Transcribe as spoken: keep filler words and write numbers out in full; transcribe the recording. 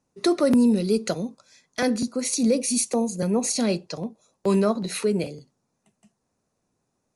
Le toponyme L'Étang indique aussi l'existence d'un ancien étang au nord de Fouesnel.